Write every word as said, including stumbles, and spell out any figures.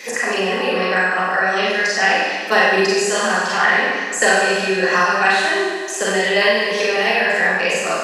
It's coming in, we might wrap up early for today, but we do still have time. So if you have a question, submit it in the Q and A or if you're on Facebook.